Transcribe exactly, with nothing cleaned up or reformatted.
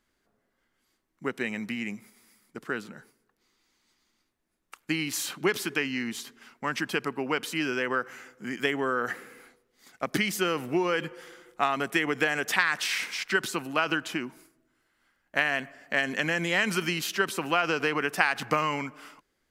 whipping and beating the prisoner. These whips that they used weren't your typical whips either. They were, they were a piece of wood um, that they would then attach strips of leather to. And, and, and then the ends of these strips of leather, they would attach bone